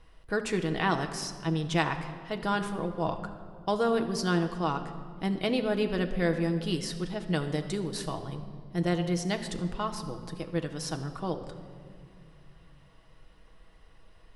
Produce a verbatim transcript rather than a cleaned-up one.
Gertrude and Alex, I mean Jack, had gone for a walk, although it was nine o'clock, and anybody but a pair of young geese would have known that dew was falling, and that it is next to impossible to get rid of a summer cold.